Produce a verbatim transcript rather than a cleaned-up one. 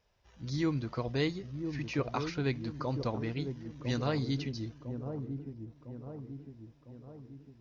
Guillaume de Corbeil, futur archevêque de Cantorbéry, viendra y étudier.